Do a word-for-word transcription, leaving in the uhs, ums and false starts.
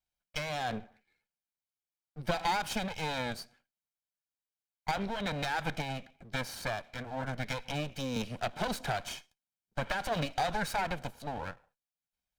And the option is, I'm going to navigate this set in order to get A D, a post touch, but that's on the other side of the floor.